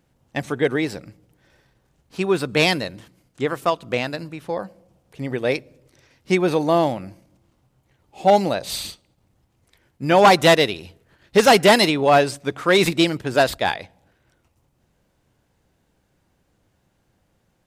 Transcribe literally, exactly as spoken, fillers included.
and for good reason. He was abandoned. You ever felt abandoned before? Can you relate? He was alone, homeless, no identity. His identity was the crazy demon-possessed guy.